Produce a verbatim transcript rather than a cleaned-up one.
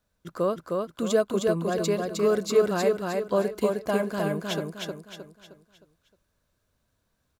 तुज्या कुटुंबाचेर गरजे भायर अर्थीक ताण घालूंक शकता.